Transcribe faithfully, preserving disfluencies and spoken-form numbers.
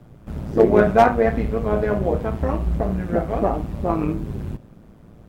So was that where people got their water from, from the river? From, from